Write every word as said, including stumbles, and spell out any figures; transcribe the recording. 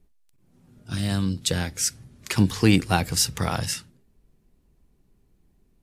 I am Jack's complete lack of surprise.